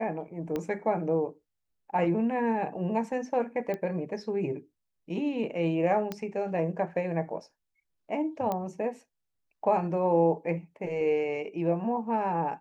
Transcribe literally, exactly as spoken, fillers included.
mexicano. Y entonces cuando hay una, un ascensor que te permite subir y, e ir a un sitio donde hay un café y una cosa. Entonces, cuando este, íbamos a,